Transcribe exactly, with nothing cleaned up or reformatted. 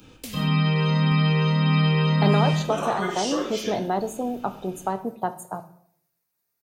Erneut schloss er ein Rennen nicht mehr in Madison auf dem zweiten Platz ab.